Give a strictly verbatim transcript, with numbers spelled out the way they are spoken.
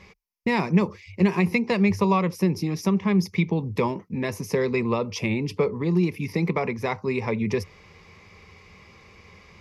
Yeah, no, and I think that makes a lot of sense. You know, sometimes people don't necessarily love change, but really, if you think about exactly how you just